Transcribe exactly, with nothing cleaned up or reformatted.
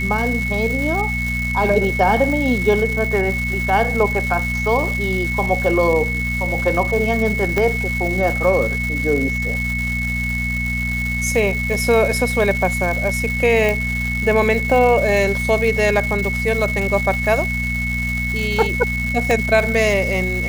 mal genio a gritarme y yo le traté de explicar lo que pasó y como que lo como que no querían entender que fue un error que yo hice. Sí, eso, eso suele pasar. Así que de momento el hobby de la conducción lo tengo aparcado y voy a centrarme en,